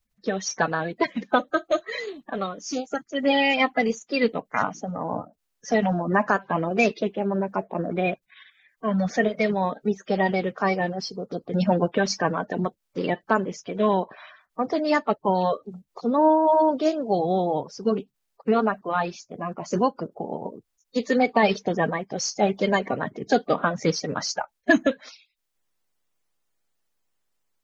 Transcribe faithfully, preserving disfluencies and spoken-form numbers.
教師かなみたいな。あの、新卒でやっぱりスキルとか、その、そういうのもなかったので、経験もなかったので、あの、それでも見つけられる海外の仕事って日本語教師かなって思ってやったんですけど、本当にやっぱこう、この言語をすごいこよなく愛して、なんかすごくこう、突き詰めたい人じゃないとしちゃいけないかなってちょっと反省しました。